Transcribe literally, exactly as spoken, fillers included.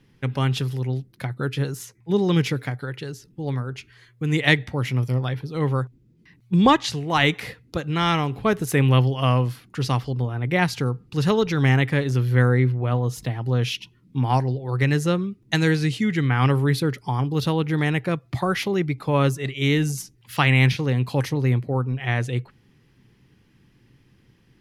a bunch of little cockroaches, little immature cockroaches will emerge when the egg portion of their life is over. Much like, but not on quite the same level of Drosophila melanogaster, Blatella germanica is a very well-established model organism, and there's a huge amount of research on Blatella germanica, partially because it is financially and culturally important as a